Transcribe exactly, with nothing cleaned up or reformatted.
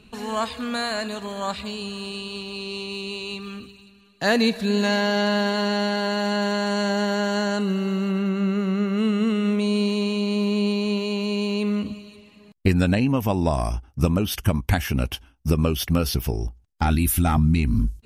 الرحمن الرحيم ألف لام ميم. In the name of Allah, the most compassionate, the most merciful. Alif Lam Mim.